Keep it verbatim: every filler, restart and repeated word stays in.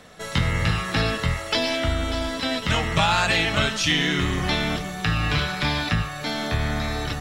Nobody but you.